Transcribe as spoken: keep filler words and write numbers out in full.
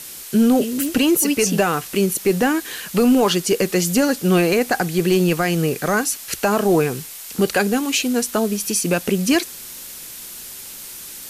Ну, Или в принципе, уйти. да, в принципе, да, вы можете это сделать, но это объявление войны. Раз. Второе. Вот когда мужчина стал вести себя придирчиво,